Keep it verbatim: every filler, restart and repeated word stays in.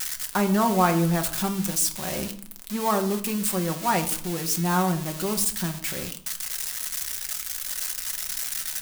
I know why you have come this way. You are looking for your wife who is now in the ghost country.